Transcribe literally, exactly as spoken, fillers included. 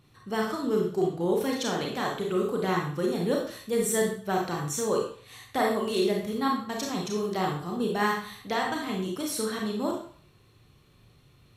và không ngừng củng cố vai trò lãnh đạo tuyệt đối của Đảng với nhà nước, nhân dân và toàn xã hội. Tại hội nghị lần thứ năm, Ban Chấp hành Trung ương Đảng khóa mười ba đã ban hành nghị quyết số hai mươi mốt